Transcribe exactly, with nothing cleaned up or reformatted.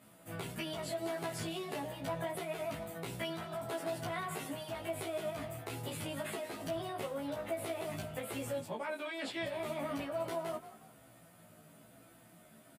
Viajo na batida, me dá prazer. Tem amor pros meus braços me aquecer. E se você não vem, eu vou enlouquecer. Preciso de... O Mário do Uísque! Meu amor.